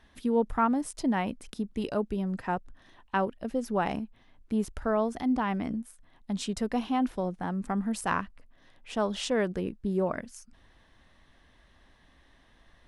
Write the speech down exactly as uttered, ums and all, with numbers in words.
If you will promise tonight to keep the opium cup out of his way, these pearls and diamonds," and she took a handful of them from her sack, "shall assuredly be yours."